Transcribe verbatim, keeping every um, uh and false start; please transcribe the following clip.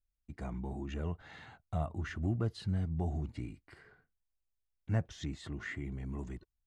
říkám bohužel, a už vůbec ne bohutík. Nepřísluší mi mluvit